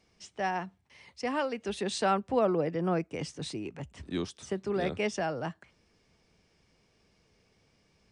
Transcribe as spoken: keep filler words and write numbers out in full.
Se hallitus, jossa on puolueiden oikeistosiivet. Just. Se tulee ja. kesällä.